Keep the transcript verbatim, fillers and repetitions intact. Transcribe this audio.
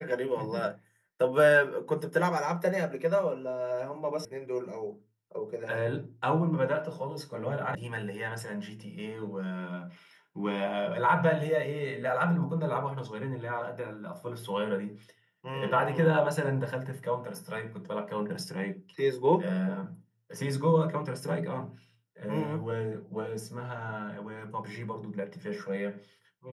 غريبة والله. طب آه، كنت بتلعب ألعاب تانية قبل كده ولا هم بس الاتنين دول أو أو كده يعني؟ آه، اول ما بدات خالص كان اللي هو الالعاب القديمه اللي هي مثلا جي تي اي و والعاب بقى اللي هي ايه الالعاب اللي ما كنا نلعبها واحنا صغيرين اللي هي على قد الاطفال الصغيره دي. آه، بعد امم. كده مثلا دخلت في كاونتر سترايك، كنت بلعب كاونتر سترايك. سي اس جو. سيس جو كاونتر سترايك اه. آه، امم. و- واسمها وبابجي برضو لعبت فيها شويه.